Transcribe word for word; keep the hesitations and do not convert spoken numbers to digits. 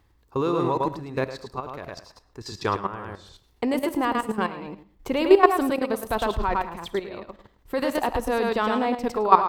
Hello and welcome to the Indexical Podcast. This is John Myers. And this is Madison Hine. Today we have something of a special podcast for you. For this episode, John and I took a walk